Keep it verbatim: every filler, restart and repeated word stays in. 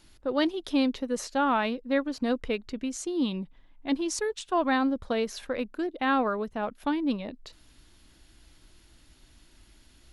But when he came to the sty, there was no pig to be seen, and he searched all round the place for a good hour without finding it.